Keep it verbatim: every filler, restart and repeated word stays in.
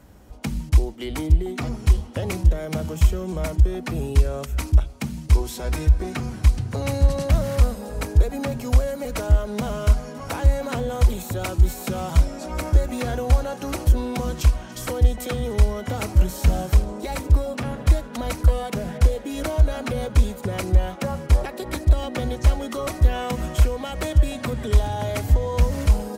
Anytime I go show my baby off, go sadepe. Mm, baby make you way make a ma. I am my love visa visa. Baby I don't wanna do too much, so anything you want I preserve. Yeah you go take my card, baby run and baby na na. I take it up anytime we go down, show my baby good life. Oh.